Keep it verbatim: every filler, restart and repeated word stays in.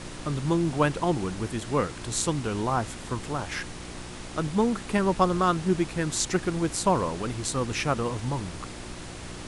and Mung went onward with his work to sunder life from flesh. And Mung came upon a man who became stricken with sorrow when he saw the shadow of Mung.